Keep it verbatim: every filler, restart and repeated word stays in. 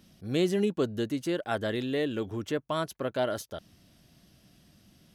मेजणी पद्दतीचेर आदारिल्ले लघुचे पांच प्रकार आसतात.